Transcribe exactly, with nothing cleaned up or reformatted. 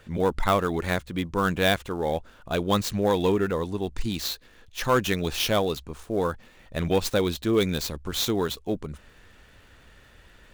More powder would have to be burned after all. I once more loaded our little piece, charging with shell as before, and whilst I was doing this our pursuers opened